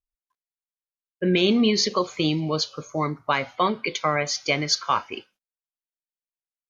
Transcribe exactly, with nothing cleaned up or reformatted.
The main musical theme was performed by funk guitarist Dennis Coffey.